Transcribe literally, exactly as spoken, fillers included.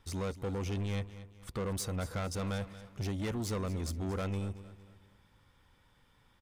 zlé položenie, v ktorom sa nachádzame, že Jeruzalem je zbúraný,